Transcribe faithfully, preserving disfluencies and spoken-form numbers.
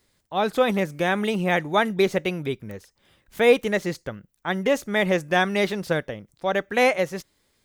Also in his gambling he had one besetting weakness: faith in a system, and this made his damnation certain. For a play a system